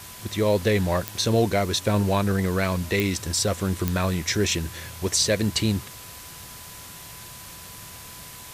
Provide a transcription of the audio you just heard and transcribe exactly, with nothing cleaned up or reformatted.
with you all day, Mark. Some old guy was found wandering around, dazed and suffering from malnutrition, with seventeen